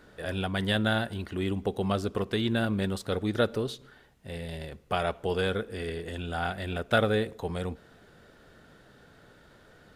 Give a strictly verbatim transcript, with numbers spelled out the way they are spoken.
En la mañana incluir un poco más de proteína, menos carbohidratos, eh, para poder eh, en la, en la tarde comer un